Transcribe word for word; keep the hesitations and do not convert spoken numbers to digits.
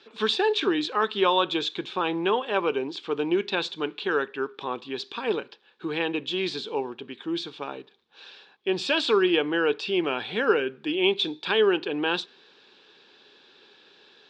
For centuries, archaeologists could find no evidence for the New Testament character Pontius Pilate, who handed Jesus over to be crucified. In Caesarea Maritima, Herod, the ancient tyrant and master